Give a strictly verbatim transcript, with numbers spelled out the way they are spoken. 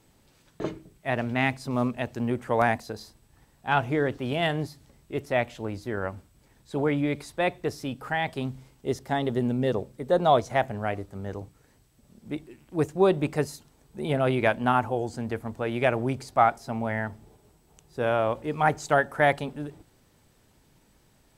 at a maximum at the neutral axis. Out here at the ends, it's actually zero. So where you expect to see cracking is kind of in the middle. It doesn't always happen right at the middle. Be, with wood, because you know you got knot holes in different places, you got a weak spot somewhere. So it might start cracking.